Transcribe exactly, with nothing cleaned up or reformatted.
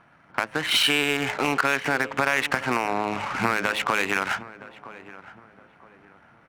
Asta și încă sunt în recuperare și ca să nu, nu ne dau și colegilor.